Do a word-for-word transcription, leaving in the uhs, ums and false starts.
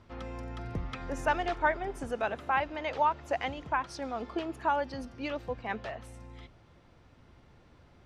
The Summit Apartments is about a five-minute walk to any classroom on Queens College's beautiful campus.